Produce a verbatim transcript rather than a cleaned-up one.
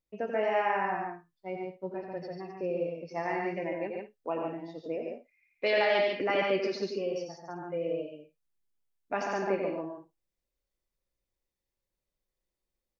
Siento que haya, hay pocas personas que, que se hagan en integración, o al menos eso creo, pero la de, la de techo sí que es bastante, bastante común.